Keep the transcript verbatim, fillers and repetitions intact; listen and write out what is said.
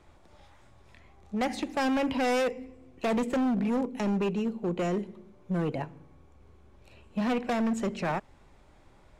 Next requirement है Radisson Blu M B D hotel Noida. यहाँ requirements है चार।